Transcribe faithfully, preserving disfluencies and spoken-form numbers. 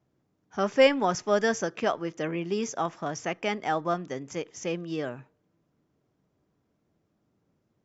her fame was further secured with the release of her second album the same year